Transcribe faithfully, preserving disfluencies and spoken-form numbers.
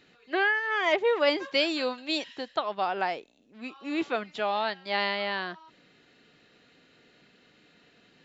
No, no, no, every Wednesday you meet to talk about like we we from John, ya ya ya.